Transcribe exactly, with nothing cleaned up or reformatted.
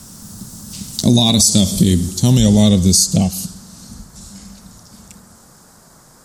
A lot of stuff, Gabe. Tell me a lot of this stuff.